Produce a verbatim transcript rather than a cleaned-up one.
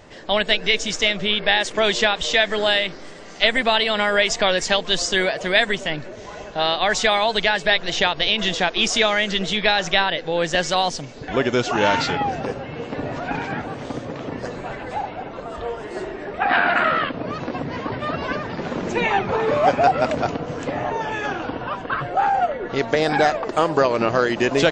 I want to thank Dixie Stampede, Bass Pro Shop, Chevrolet, everybody on our race car that's helped us through through everything. Uh, R C R, all the guys back at the shop, the engine shop, E C R Engines, you guys got it, boys. That's awesome. Look at this reaction. He abandoned that umbrella in a hurry, didn't he? Check